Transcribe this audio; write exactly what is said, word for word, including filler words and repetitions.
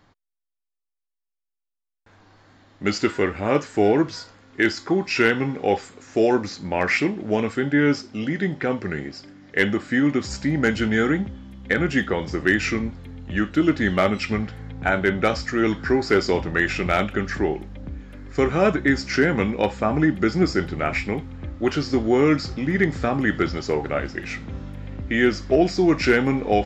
Mister Farhad Forbes is co-chairman of Forbes Marshall, one of India's leading companies in the field of steam engineering, energy conservation, utility management, and industrial process automation and control. Farhad is chairman of Family Business International, which is the world's leading family business organization. He is also a chairman of